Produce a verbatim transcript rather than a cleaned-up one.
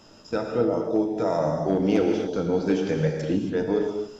Se află la cota o mie o sută nouăzeci de metri, pe